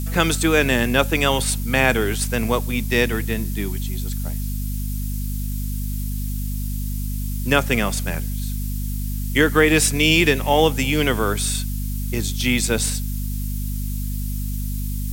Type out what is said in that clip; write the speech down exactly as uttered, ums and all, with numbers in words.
comes to an end, nothing else matters than what we did or didn't do with Jesus Christ. Nothing else matters. Your greatest need in all of the universe is Jesus